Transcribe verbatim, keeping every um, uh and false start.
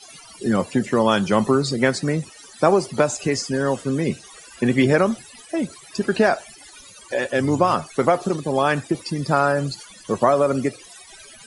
you know, future line jumpers against me, that was the best case scenario for me. And if he hit them, hey, tip your cap and, and move on. But if I put him at the line fifteen times, or if I let him get